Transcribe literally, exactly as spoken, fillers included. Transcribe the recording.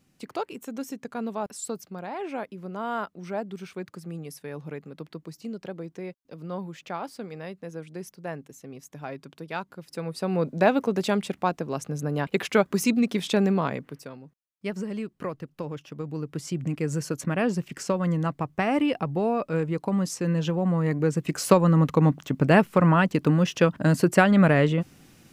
TikTok, і це досить така нова соцмережа, і вона вже дуже швидко змінює свої алгоритми. Тобто постійно треба йти в ногу з часом, і навіть не завжди студенти самі встигають. Тобто як в цьому всьому, де викладачам черпати, власне, знання, якщо посібників ще немає по цьому? Я взагалі проти того, щоб були посібники з соцмереж зафіксовані на папері або в якомусь неживому, якби зафіксованому такому чи пі ді еф-форматі, тому що соціальні мережі